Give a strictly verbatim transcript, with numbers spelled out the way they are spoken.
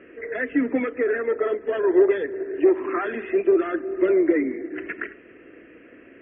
ऐसी हुकूमत के रहम करम पर हो गए जो खालिस हिंदू राज बन गई।